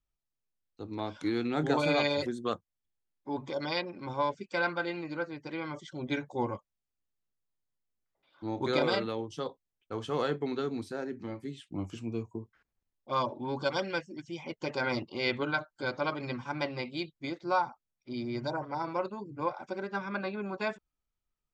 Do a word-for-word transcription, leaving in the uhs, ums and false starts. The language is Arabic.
طب ما ك- نرجع سيد عبد و... الحفيظ بقى. وكمان ما هو في كلام بقى، لان دلوقتي تقريبا ما فيش مدير كوره. ما هو كده وكمان لو شو لو شو هيبقى مدرب مساعد يبقى ما فيش ما فيش مدرب كورة. اه وكمان ما في في حته كمان إيه، بيقول لك طلب ان محمد نجيب بيطلع يدرب معاهم برضو، اللي هو فاكر انت محمد نجيب المدافع.